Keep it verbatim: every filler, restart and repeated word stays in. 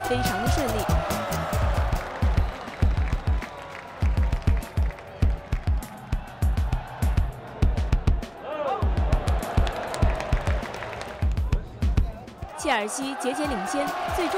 非常的顺利。切尔西节节领先，最终。